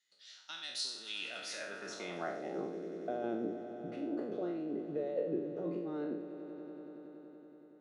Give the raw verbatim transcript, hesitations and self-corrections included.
I'm absolutely upset with this game right now. Um, people complain that Pokemon